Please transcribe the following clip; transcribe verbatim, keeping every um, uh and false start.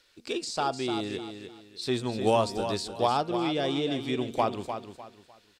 E quem sabe vocês não gostam desse quadro e aí ele vira um quadro